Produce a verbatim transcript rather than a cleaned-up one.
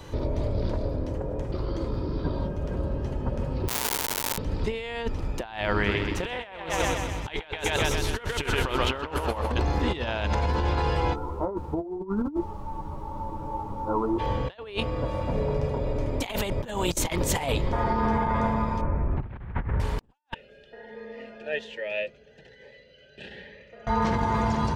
Dear Diary, today I was I got, got scriptures from Journal form at the end. Bluey. David Bluey Sensei. Nice try.